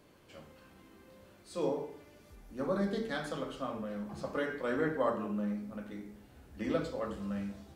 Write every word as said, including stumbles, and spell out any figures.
so ఎవరైతే cancer లక్షణాలు ఉన్నాయో సపరేట్ ప్రైవేట్ వార్డులు ఉన్నాయి, మనకి డీలక్స్ వార్డులు ఉన్నాయి,